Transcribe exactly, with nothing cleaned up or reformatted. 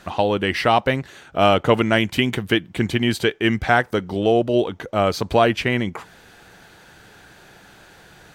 holiday shopping. Uh, COVID nineteen con- continues to impact the global uh, supply chain and